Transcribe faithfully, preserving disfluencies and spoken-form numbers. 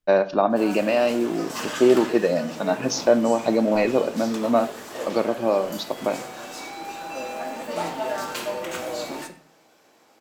في العمل الجماعي وفي الخير وكده يعني، فانا حاسس فعلا ان هو حاجه مميزه واتمنى ان انا اجربها مستقبلا.